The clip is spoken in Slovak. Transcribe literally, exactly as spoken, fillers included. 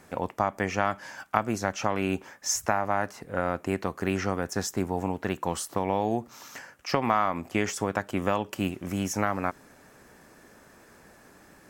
od pápeža, aby začali stavať tieto krížové cesty vo vnútri kostolov, čo má tiež svoj taký veľký význam.